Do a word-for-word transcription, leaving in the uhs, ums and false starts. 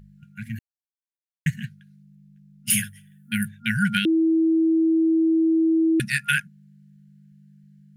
Yeah, I, I heard about it. I,